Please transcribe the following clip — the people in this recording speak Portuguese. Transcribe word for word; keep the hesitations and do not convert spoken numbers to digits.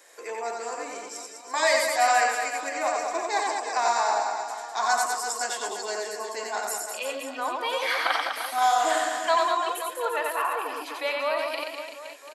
Eu adoro isso. Mas, ah, eu fiquei curiosa. Qual que é a, a, a raça dos seus cachorros? Ou eles não têm raça? Eles não têm raça. Ah. Não, não mistura, sabe? A gente pegou ele.